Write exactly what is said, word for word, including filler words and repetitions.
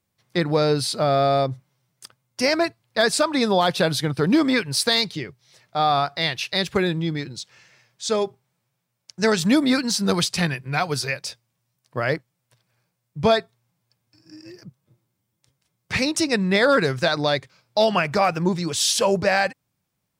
It was, uh, damn it. Uh, somebody in the live chat is going to throw New Mutants. Thank you. Uh, Anch. Anch put in New Mutants. So there was New Mutants and there was Tenet, and that was it. Right. But painting a narrative that like, oh my God, the movie was so bad,